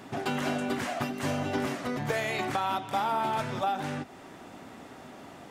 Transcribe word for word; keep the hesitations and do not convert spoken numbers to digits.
Bem, ba, ba, ba.